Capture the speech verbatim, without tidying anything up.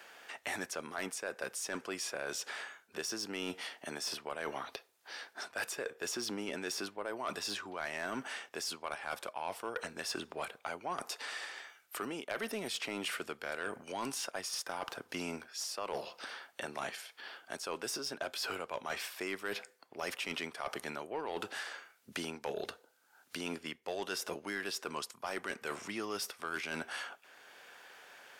And it's a mindset that simply says, this is me and this is what I want. That's it. This is me and this is what I want. This is who I am. This is what I have to offer, and this is what I want. For me, everything has changed for the better once I stopped being subtle in life. And so this is an episode about my favorite life-changing topic in the world, being bold. Being the boldest, the weirdest, the most vibrant, the realest version